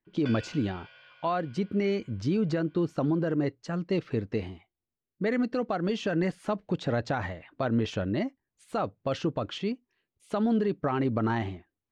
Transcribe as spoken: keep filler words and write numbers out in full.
की मछलियाँ और जितने जीव जंतु समुद्र में चलते फिरते हैं। मेरे मित्रों, परमेश्वर ने सब कुछ रचा है। परमेश्वर ने सब पशु पक्षी, समुद्री प्राणी बनाए हैं।